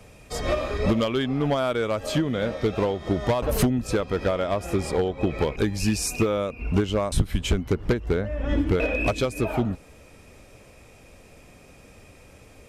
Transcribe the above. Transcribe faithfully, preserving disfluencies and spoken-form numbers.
Dumnealui nu mai are rațiune pentru a ocupa funcția pe care astăzi o ocupă. Există deja suficiente pete pe această funcție.